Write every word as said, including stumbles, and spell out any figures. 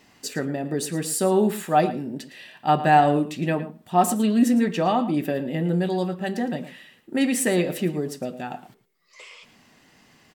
from members who are so frightened about, you know, possibly losing their job even in the middle of a pandemic. Maybe say a few words about that.